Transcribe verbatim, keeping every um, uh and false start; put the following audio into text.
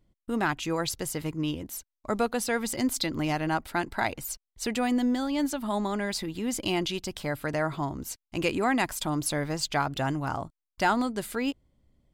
who match your specific needs or book a service instantly at an upfront price. So join the millions of homeowners who use Angie to care for their homes and get your next home service job done well. Download the free